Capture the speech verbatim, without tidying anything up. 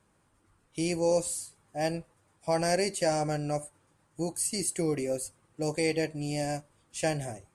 He was an honorary chairman of Wuxi Studios, located near Shanghai.